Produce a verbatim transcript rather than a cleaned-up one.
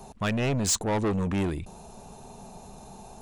My name is Gualdo Nobili.